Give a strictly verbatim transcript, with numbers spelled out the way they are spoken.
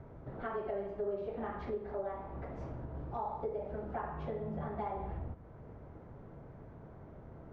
have it go into the wish, you can actually collect off the different fractions and then